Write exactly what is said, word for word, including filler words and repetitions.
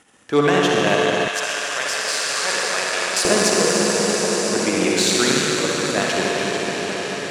To imagine that crisis credit might be expensive would be the extreme of infatuation.